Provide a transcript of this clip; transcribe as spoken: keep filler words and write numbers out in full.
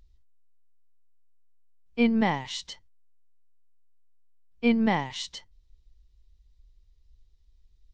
enmeshed, enmeshed.